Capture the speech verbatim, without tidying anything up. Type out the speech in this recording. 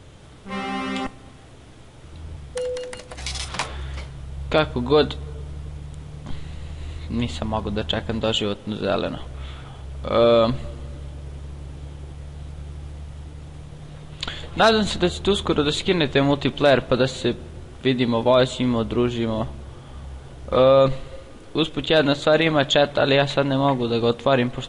Kako god, nisam mogao da čekam doživotno zeleno. Uh, nadam se da ćete uskoro da skinete multiplayer pa da se vidimo, voćimo, družimo. Uh, usput jedna stvar, ima chat, ali ja sad ne mogu da ga otvorim pošto